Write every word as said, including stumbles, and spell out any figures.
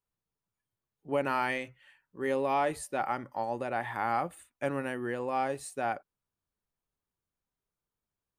when I realize that I'm all that I have, and when I realize that